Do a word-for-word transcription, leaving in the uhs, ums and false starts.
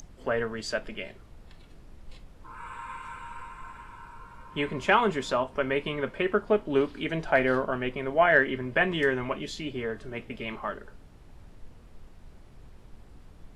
Play to reset the game. You can challenge yourself by making the paperclip loop even tighter or making the wire even bendier than what you see here to make the game harder.